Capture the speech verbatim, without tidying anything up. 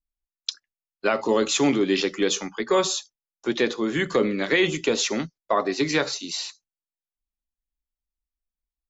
La correction de l'éjaculation précoce peut être vue comme une rééducation par des exercices.